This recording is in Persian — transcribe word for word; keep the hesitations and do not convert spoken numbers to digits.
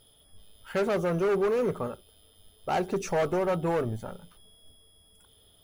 خز از آنجا عبور نمی کند بلکه چادر را دور می زند.